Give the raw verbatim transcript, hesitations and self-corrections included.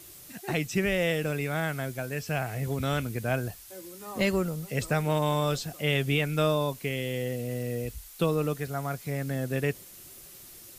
Aitziber Oliván, alcaldesa, Egunon, ¿qué tal? Egunon. Estamos eh, viendo que todo lo que es la margen eh, derecha